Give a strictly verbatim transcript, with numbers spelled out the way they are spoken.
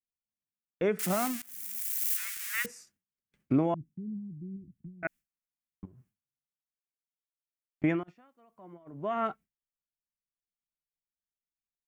افهم اجلس نوصلها في نشاط رقم أربعة.